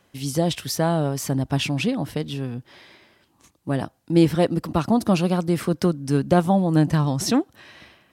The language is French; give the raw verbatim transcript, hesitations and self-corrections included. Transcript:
visage, tout ça, ça n'a pas changé en fait. Je... Voilà. Mais, vrai... Mais par contre, quand je regarde des photos de... d'avant mon intervention,